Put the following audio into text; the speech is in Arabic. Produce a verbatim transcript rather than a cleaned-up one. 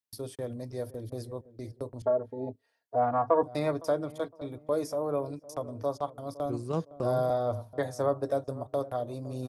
السوشيال ميديا في الفيسبوك، تيك توك، مش عارف إيه. أنا أعتقد إن هي بتساعدنا بشكل كويس أوي لو أنت استخدمتها صح مثلًا. بالضبط آه. آآ في حسابات بتقدّم محتوى تعليمي،